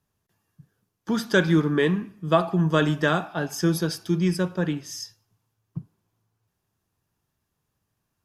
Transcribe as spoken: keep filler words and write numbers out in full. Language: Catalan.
Posteriorment va convalidar els seus estudis a París.